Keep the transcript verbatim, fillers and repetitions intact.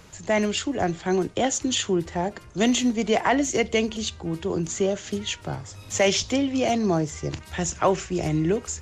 Zu deinem Schulanfang und ersten Schultag wünschen wir dir alles erdenklich Gute und sehr viel Spaß. Sei still wie ein Mäuschen, pass auf wie ein Luchs